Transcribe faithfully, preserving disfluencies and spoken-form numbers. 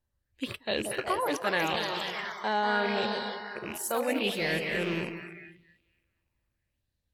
because the power's been out. Um, it's so windy here. And